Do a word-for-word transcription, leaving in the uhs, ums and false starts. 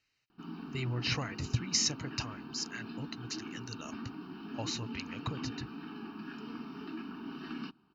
They were tried three separate times and ultimately ended up also being acquitted.